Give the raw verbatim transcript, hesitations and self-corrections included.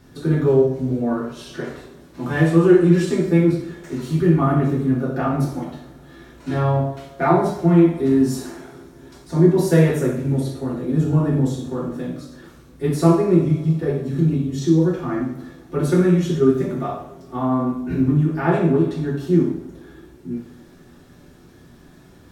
It's going to go more straight. Okay, so those are interesting things to keep in mind. You're thinking of the balance point. Now, balance point is, some people say it's like the most important thing. It is one of the most important things. It's something that you, that you can get used to over time, but it's something that you should really think about. Um, when you're adding weight to your cue,